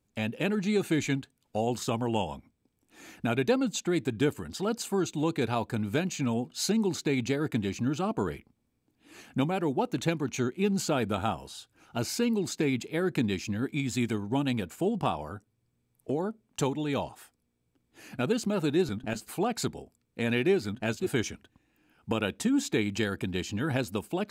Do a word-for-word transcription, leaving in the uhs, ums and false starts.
and energy efficient all summer long. Now, to demonstrate the difference, let's first look at how conventional single-stage air conditioners operate. No matter what the temperature inside the house, a single-stage air conditioner is either running at full power or totally off. Now, this method isn't as flexible and it isn't as efficient. But a two-stage air conditioner has the flexibility